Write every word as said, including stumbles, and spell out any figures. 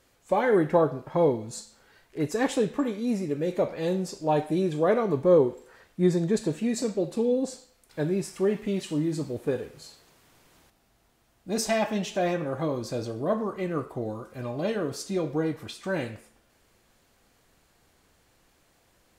fire retardant hose. It's actually pretty easy to make up ends like these right on the boat using just a few simple tools and these three-piece reusable fittings. This half-inch diameter hose has a rubber inner core and a layer of steel braid for strength,